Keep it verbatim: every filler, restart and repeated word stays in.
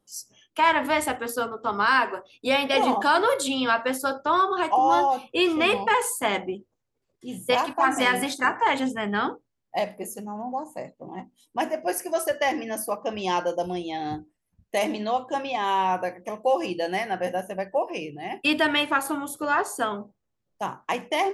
Quero ver se a pessoa não toma água. E ainda é de Pronto. canudinho. A pessoa toma, vai tomando e nem Ótimo. percebe. Tem que fazer as Exatamente. estratégias, né, não? É, porque senão não dá certo, não é? Mas depois que você termina a sua caminhada da manhã, terminou a caminhada, aquela corrida, né? Na verdade, você vai correr, né? E também faço musculação. Tá. Aí